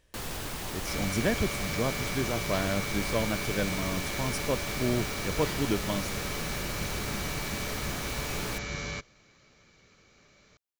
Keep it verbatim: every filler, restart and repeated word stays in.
Et tu- on dirait que tu te joues à plus les affaires, tu les sors naturellement, tu penses pas trop, il n'y a pas trop de pensée.